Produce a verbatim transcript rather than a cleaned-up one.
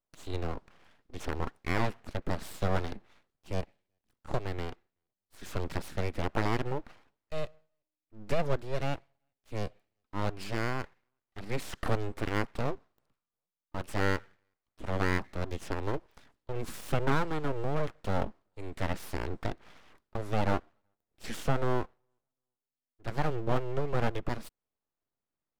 pochino, diciamo, altre persone che come me si sono trasferite a Palermo, e devo dire che ho già riscontrato, ho già trovato, diciamo, un fenomeno molto interessante, ovvero ci sono davvero un buon numero di persone